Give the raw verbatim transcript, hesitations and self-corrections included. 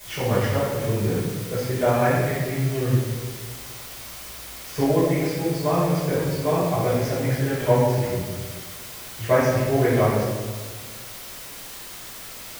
schon mal stattgefunden, dass wir da eigentlich so Dingsbums waren, was bei uns war, aber das hat nichts mit dem Traum zu tun. Ich weiß nicht, wo wir da sind.